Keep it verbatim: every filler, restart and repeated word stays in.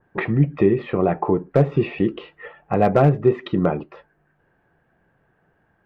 muté sur la côte Pacifique à la base d'Esquimalt.